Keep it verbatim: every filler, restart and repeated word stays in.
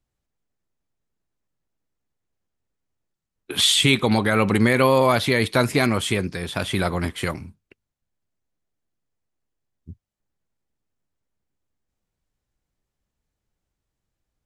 Sí, como que a lo primero, así a distancia, no sientes así la conexión.